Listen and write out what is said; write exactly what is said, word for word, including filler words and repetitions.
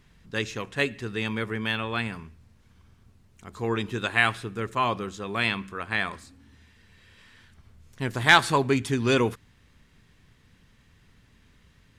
They shall take to them every man a lamb, according to the house of their fathers, a lamb for a house. And if the household be too little,